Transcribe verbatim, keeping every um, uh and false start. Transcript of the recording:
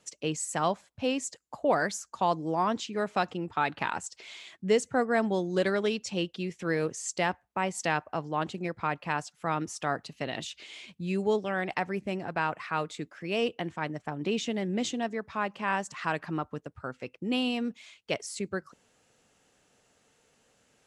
a self-paced course called Launch Your Fucking Podcast. This program will literally take you through step by step of launching your podcast from start to finish. You will learn everything about how to create and find the foundation and mission of your podcast, how to come up with the perfect name, get super clear